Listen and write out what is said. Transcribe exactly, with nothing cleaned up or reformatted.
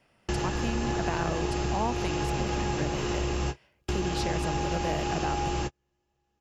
talking about all things movement related. Katie shares a little bit about